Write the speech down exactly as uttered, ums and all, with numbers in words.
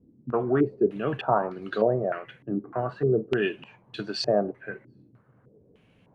but wasted no time in going out and crossing the bridge to the sand-pits.